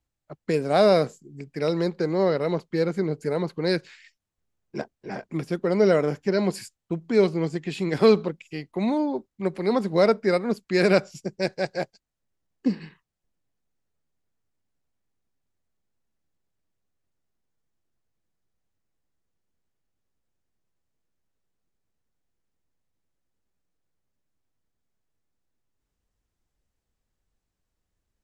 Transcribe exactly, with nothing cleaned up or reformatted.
a pedradas, literalmente, ¿no? Agarramos piedras y nos tiramos con ellas. La, la, me estoy acordando, la verdad es que éramos estúpidos, no sé qué chingados, porque ¿cómo nos poníamos a jugar a tirarnos piedras?